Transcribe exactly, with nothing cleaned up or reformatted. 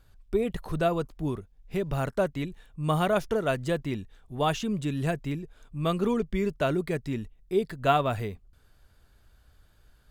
पेठखुदावतपूर हे भारतातील महाराष्ट्र राज्यातील वाशिम जिल्ह्यातील मंगरुळपीर तालुक्यातील एक गाव आहे.